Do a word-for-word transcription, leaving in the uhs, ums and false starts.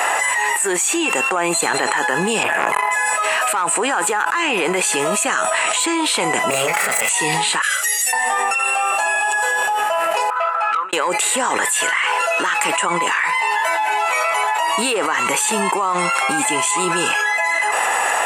仔细地端详着他的面容，仿佛要将爱人的形象深深地铭刻在心上。罗密欧跳了起来，拉开窗帘。夜晚的星光已经熄灭，